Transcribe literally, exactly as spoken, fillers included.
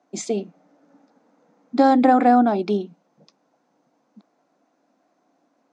สิเดินเร็วๆหน่อยดิ